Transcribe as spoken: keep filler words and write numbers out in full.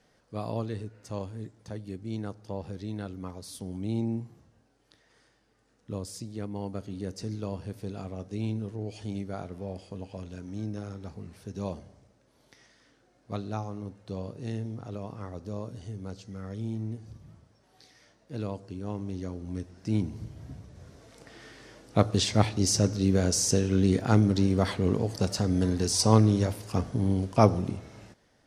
و آله الطیبین الطاهرین المعصومین لا سیما بقیت الله فی الارضین روحی و ارواح العالمین له الفدا و اللعن الدائم علی اعدائهم اجمعین الی قیام یوم الدین. رب اشرح لی صدری و یسر لی امری واحلل عقدة من لسانی یفقهوا قولی.